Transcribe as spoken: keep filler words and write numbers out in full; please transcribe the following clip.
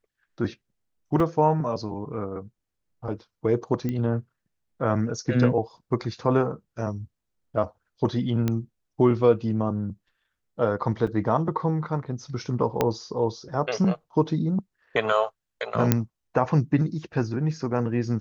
durch Puderform, also äh, halt Whey-Proteine. Ähm, es gibt ja Mhm. auch wirklich tolle ähm, ja, Proteinpulver, die man äh, komplett vegan bekommen kann. Kennst du bestimmt auch aus, aus Mhm. Erbsenprotein. Genau, genau. Ähm, davon bin ich persönlich sogar ein riesen